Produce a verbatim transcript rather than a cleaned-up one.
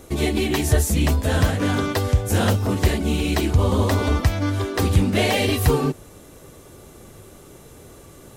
njye nibizasitara zakurya nyiriho ujya umbera ifu